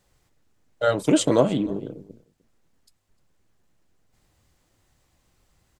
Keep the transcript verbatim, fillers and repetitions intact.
え、それしかないよ。